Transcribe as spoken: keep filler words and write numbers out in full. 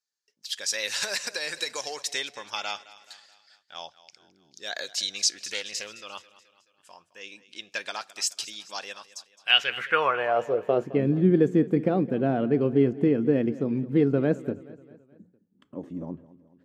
ska säga, det, det går hårt till på de här ja, tidningsutdelningsrundorna. Fan, det är intergalaktiskt krig varje natt. Alltså jag förstår det. Alltså. Fasiken, Luleå sitter kanter där och det går vilt till. Det är liksom vilda väster. Åh, fy fan.